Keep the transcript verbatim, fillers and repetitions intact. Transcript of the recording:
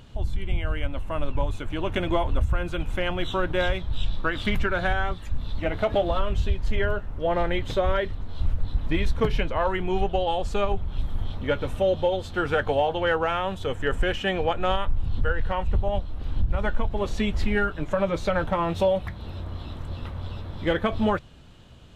Full seating area in the front of the boat, so if you're looking to go out with the friends and family for a day, great feature to have. You got a couple lounge seats here, one on each side. These cushions are removable also. You got the full bolsters that go all the way around, so if you're fishing and whatnot, very comfortable. Another couple of seats here in front of the center console. You got a couple more